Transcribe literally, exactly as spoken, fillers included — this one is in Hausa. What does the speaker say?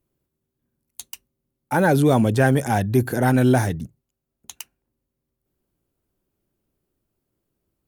Ana zuwa majami'a duk ranar Lahadi.